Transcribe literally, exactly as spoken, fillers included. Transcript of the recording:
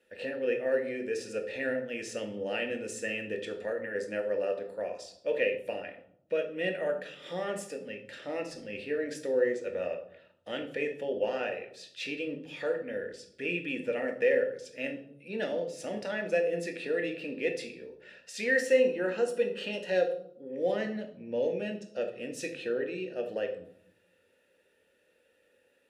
I can't really argue. This is apparently some line in the sand that your partner is never allowed to cross. Okay, fine. But men are constantly, constantly hearing stories about unfaithful wives, cheating partners, babies that aren't theirs. And, you know, sometimes that insecurity can get to you. So you're saying your husband can't have one moment of insecurity of like,